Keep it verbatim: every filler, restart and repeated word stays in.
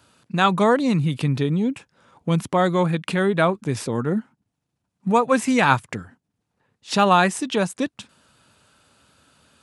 "Now, guardian," he continued, when Spargo had carried out this order, "what was he after? Shall I suggest it?"